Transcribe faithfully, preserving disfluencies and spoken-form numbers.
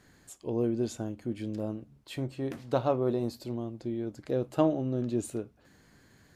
olabilir sanki ucundan. Çünkü daha böyle enstrüman duyuyorduk. Evet, tam onun öncesi.